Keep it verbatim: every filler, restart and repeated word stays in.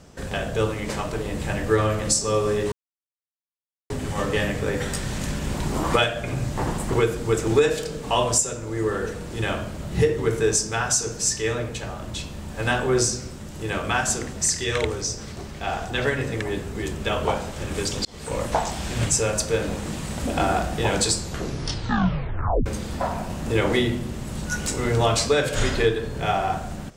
at building a company and kind of growing it slowly, organically. But with with Lyft, all of a sudden we were, you know, hit with this massive scaling challenge, and that was, you know, massive scale was uh, never anything we had, we had dealt with in a business before, and so that's been, uh, you know, just, you know, we when we launched Lyft, we could. Uh,